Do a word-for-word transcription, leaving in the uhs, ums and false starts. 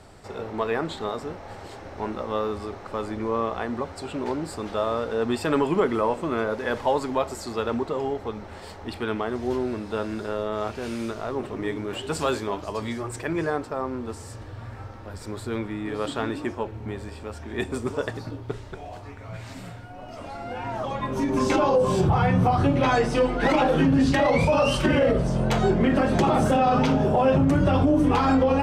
äh, Mariannenstraße. Und aber so quasi nur ein Block zwischen uns und da äh, bin ich dann immer rübergelaufen. Er hat er Pause gemacht, ist zu seiner Mutter hoch und ich bin in meine Wohnung und dann äh, hat er ein Album von mir gemischt. Das weiß ich noch, aber wie wir uns kennengelernt haben, das weiß ich, muss irgendwie wahrscheinlich Hip-Hop-mäßig was gewesen sein. Einfache Gleichung, kann friedlich aus, was geht? Mit euch Bastarden, eure Mütter rufen an, wollen